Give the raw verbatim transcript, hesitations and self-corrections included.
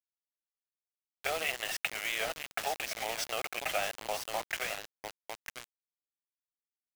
Early in his career, Kobe's most notable client was Octree.